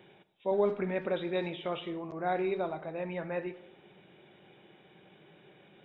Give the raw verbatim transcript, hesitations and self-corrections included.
Fou el primer president i soci honorari de l'Acadèmia Mèdica Espanyola.